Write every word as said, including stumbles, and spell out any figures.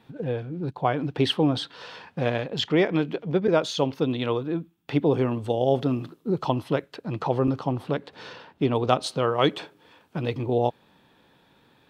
uh, the quiet and the peacefulness uh, is great. And it, maybe that's something, you know, people who are involved in the conflict and covering the conflict, you know, that's their out and they can go off.